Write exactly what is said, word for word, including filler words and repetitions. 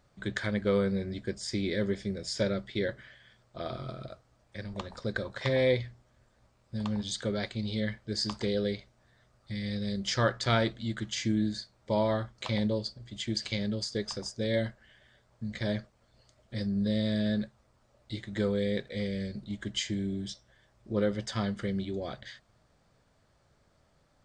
you could kind of go in and you could see everything that's set up here. Uh, and I'm going to click OK. Then I'm going to just go back in here. This is daily. And then chart type, you could choose bar, candles. If you choose candlesticks, that's there. Okay. And then you could go in and you could choose whatever time frame you want.